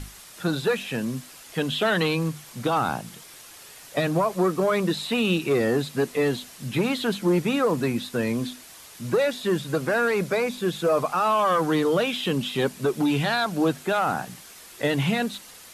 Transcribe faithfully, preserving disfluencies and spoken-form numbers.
position concerning God. And what we're going to see is that as Jesus revealed these things, this is the very basis of our relationship that we have with God. And hence,